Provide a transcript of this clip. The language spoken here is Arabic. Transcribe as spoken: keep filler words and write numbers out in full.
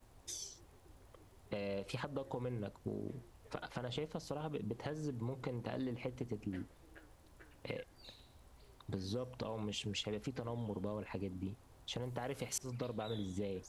آه، في حد اقوى منك و... ف- فانا شايفها الصراحه ب- بتهذب، ممكن تقلل حته ال... آه، بالظبط. اه مش مش هيبقى في تنمر بقى والحاجات دي، عشان انت عارف احساس الضرب عامل ازاي.